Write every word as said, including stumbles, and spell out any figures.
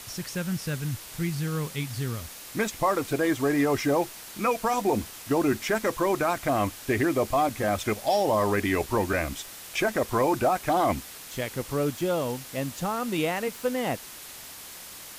six seven seven, three zero eight zero. Missed part of today's radio show? No problem. Go to check a pro dot com to hear the podcast of all our radio programs. check a pro dot com. Check a Pro Joe and Tom the Addict Finette.